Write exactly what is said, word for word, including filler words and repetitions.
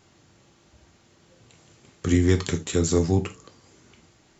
привет как тебя зовут